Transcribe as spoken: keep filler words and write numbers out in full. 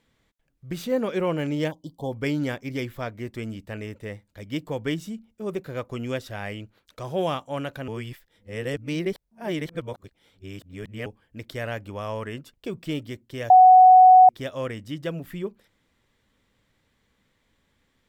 Mbica ĩno ĩronania ikombe inya iria ibangĩtwo inyitanĩte. Kaingĩ ikombe ici ihũthĩkaga kũnyua cai, kahũa ona kana nĩ kĩa rangi wa orange, kĩu kĩngĩ kĩa kĩa orange njamu biũ.